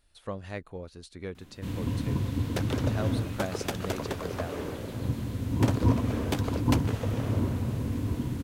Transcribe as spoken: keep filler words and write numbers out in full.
from headquarters to go to Timbuktu and help suppress the native rebellion.